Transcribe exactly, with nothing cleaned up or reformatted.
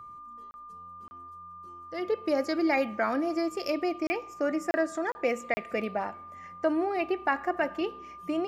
तो ये पियाज भी लाइट ब्राउन हो जाए। एबे सोरिष रसुण पेस्ट ऐड करवा। तो मुझे पाखापाखि तीन